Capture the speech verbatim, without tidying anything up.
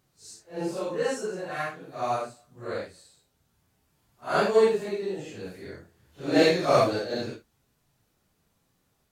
And so this is an act of God's grace. I'm going to take the initiative here to make a covenant and to